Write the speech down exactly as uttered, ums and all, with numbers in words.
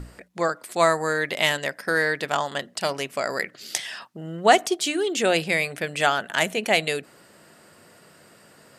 work forward and their career development totally forward. What did you enjoy hearing from John? I think I know